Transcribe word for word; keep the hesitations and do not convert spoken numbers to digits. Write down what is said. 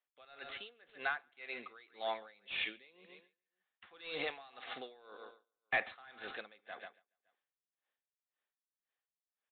But on a team that's not getting great long-range shooting, putting him on the floor at times is going to make that work.